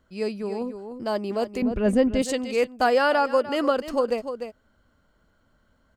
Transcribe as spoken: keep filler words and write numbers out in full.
ಅಯ್ಯಯ್ಯೋ, ನಾನ್ ಇವತ್ತಿನ ಪ್ರೆಸೆಂಟೇಷನ್‌ಗೆ ತಯಾರಾಗೋದ್ನೇ ಮರ್ತ್‌ಹೋದೆ.